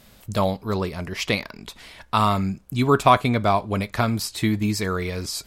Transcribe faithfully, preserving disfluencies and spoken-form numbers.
don't really understand. Um, you were talking about when it comes to these areas,